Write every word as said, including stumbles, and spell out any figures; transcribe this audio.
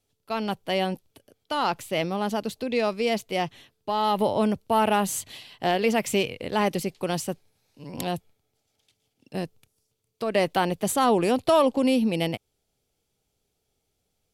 kannattajan taakseen. Me ollaan saatu studioon viestiä, Paavo on paras. Lisäksi lähetysikkunassa todetaan, että Sauli on tolkun ihminen.